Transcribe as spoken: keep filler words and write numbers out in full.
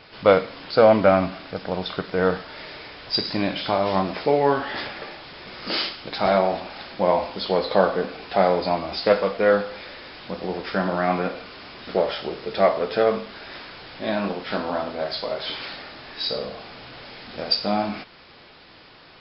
But, so I'm done. Got the little script there. sixteen inch tile on the floor. The tile, well, this was carpet. Tile is on the step up there with a little trim around it, flush with the top of the tub, and a little trim around the backsplash. So, that's done.